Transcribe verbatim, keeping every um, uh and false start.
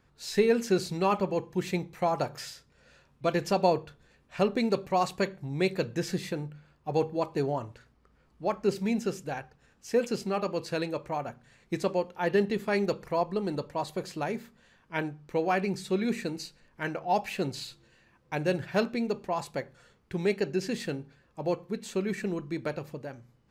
Sales is not about pushing products, but it's about helping the prospect make a decision about what they want. What this means is that sales is not about selling a product. It's about identifying the problem in the prospect's life and providing solutions and options, and then helping the prospect to make a decision about which solution would be better for them.